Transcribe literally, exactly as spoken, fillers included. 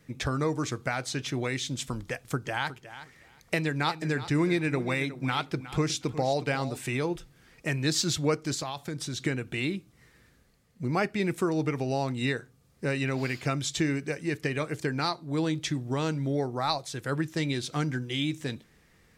turnovers or bad situations from for Dak, and they're not, and they're doing it in a way not to push the ball down the field. And this is what this offense is going to be. We might be in for a little bit of a long year. Uh, you know, when it comes to if they don't, if they're not willing to run more routes, if everything is underneath, and